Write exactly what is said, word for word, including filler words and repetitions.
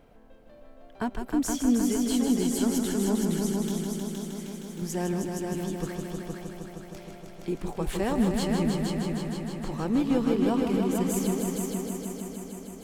Un peu comme si nous étions des instruments de musique. Nous allons vibrer. Et pourquoi faire, mon Dieu? Pour améliorer l'organisation